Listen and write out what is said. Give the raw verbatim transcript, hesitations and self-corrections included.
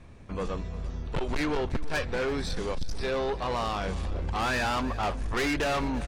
them, but we will protect those who are still alive. I am a freedom